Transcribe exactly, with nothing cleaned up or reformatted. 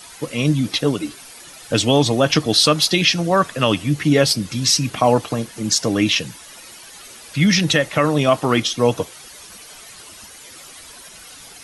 and utility, as well as electrical substation work and all U P S and D C power plant installation. Fusion Tech currently operates throughout the